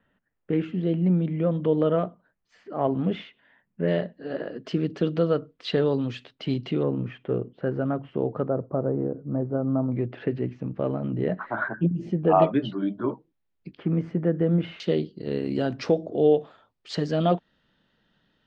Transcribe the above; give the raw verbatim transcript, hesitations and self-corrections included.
beş yüz elli milyon dolara almış ve e, Twitter'da da şey olmuştu, T T olmuştu. Sezen Aksu o kadar parayı mezarına mı götüreceksin falan diye. Kimisi de Abi demiş, duydum. kimisi de demiş şey e, yani çok o Sezen Aksu